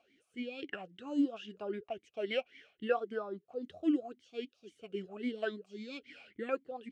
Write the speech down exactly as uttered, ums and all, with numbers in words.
D'ailleurs, dans le pas-de-Calais, lors d'un contrôle routier qui s'est déroulé lundi, le conducteur